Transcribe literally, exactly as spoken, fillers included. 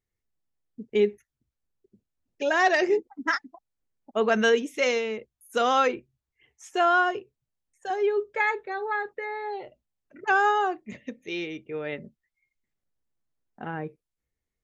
Es claro. O cuando dice: "Soy, soy, soy un cacahuate rock". Sí, qué bueno. Ay.